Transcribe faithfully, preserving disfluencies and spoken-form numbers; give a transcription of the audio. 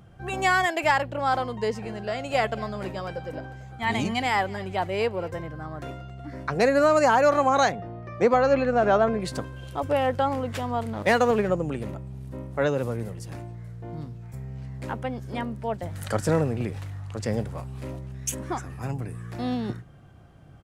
ഞാൻ എന്റെ ക്യാരക്ടർ മാറാൻ ഉദ്ദേശിക്കുന്നില്ല. എനിക്ക് ഏട്ടനൊന്നും വിളിക്കാൻ പറ്റത്തില്ല. ഞാൻ എങ്ങനെയായിരുന്നു എനിക്ക് അതേപോലെ തന്നെ ഇരുന്നാ മതി. അങ്ങനെ ഇരുന്നാ മതി. ആരും പറഞ്ഞ മാറാൻ? നീ പഴയതുപോലെ ഇരുന്നാ മതി. അതാണ് എനിക്ക് ഇഷ്ടം. അപ്പൊ ഏട്ടാന്ന് വിളിക്കാൻ പറഞ്ഞു. ഏട്ടാന്ന് വിളിക്കണ്ടൊന്നും വിളിക്കണ്ട. പഴയതുപോലെ പറയുന്ന വിളിച്ചാൽ. അപ്പൊ ഞാൻ പോട്ടെ. കുറച്ചു നാളെ നില്ലേ, കുറച്ച് കഴിഞ്ഞിട്ട് പോവാം. സമ്മാനം പെടുക.